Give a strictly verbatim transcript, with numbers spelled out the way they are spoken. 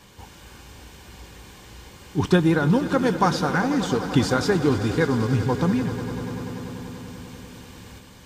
Usted dirá, nunca me pasará eso. Quizás ellos dijeron lo mismo también.